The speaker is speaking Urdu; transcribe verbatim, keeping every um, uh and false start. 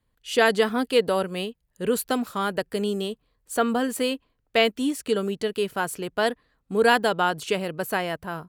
شاہجہاں کے دور میں رستم خاں دکنی نے سنبھل سے پینتیس کلومیٹر کے فاصلے پر مرادآباد شہر بسایا تھا ۔